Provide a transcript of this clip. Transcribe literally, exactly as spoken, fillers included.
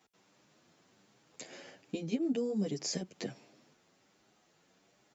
едим дома рецепты